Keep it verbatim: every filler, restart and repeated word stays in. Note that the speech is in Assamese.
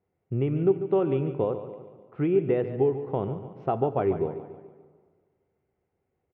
নিম্নোক্ত লিংকত ট্ৰী ডেশবোৰ্ডখন চাব পাৰিব।